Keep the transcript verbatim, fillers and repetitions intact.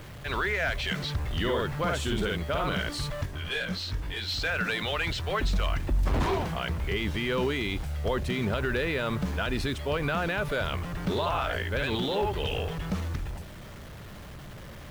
And reactions, your questions and comments. This is Saturday Morning Sports Talk on K V O E, fourteen hundred A M, ninety-six point nine F M, live and local.